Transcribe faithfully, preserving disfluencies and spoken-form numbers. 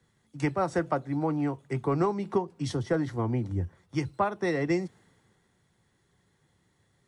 y que pasa a ser patrimonio económico y social de su familia, y es parte de la herencia